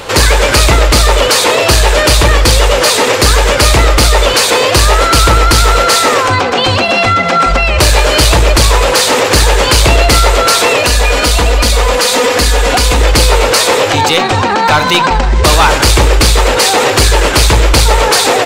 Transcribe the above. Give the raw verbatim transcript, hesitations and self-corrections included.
Kartik Pawar.